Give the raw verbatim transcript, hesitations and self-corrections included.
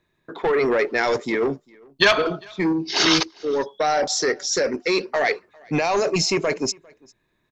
recording right now with you. Yep. One, two, three, four, five, six, seven, eight. All right. Now let me see if I can